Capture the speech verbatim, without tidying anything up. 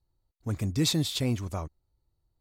When conditions change without